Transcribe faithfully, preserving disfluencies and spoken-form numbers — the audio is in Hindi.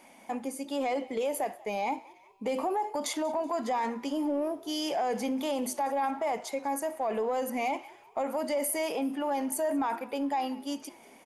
हम किसी की हेल्प ले सकते हैं। देखो, मैं कुछ लोगों को जानती हूँ कि अ, जिनके इंस्टाग्राम पे अच्छे खासे फॉलोअर्स हैं, और वो जैसे इन्फ्लुएंसर मार्केटिंग काइंड की